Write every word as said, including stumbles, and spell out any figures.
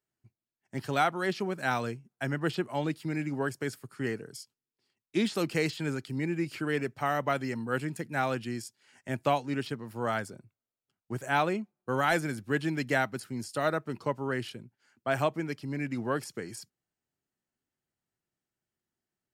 In collaboration with Alley, a membership-only community workspace for creators. Each location is a community curated powered by the emerging technologies and thought leadership of Verizon. With Alley, Verizon is bridging the gap between startup and corporation by helping the community workspace